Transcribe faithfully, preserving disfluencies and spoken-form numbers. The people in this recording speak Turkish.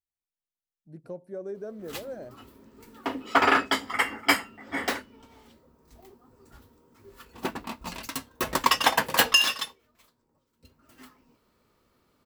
Bir kapıyı alayı denmiyor değil mi?